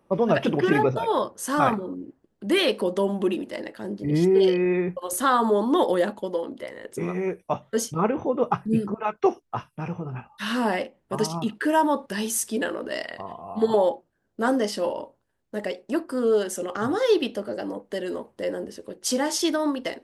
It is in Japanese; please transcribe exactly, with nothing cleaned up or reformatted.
あ、どんな、ちょっと教えてください。イクラとサーモンで、こう、丼みたいな感じにして、サーモンの親子丼みたいなやつも。えー、あ、なるほど。あ、イクラと、あ、なるほどなるほど。はい。私、イクラも大好きなので、もう、なんでしょう。なんか、よく、その、甘エビとかが乗ってるのって、なんでしょう、これ、ちらし丼みたいな。